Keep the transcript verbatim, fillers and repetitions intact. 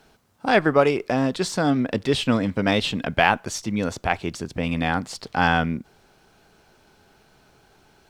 Hi everybody, uh, just some additional information about the stimulus package that's being announced. Um,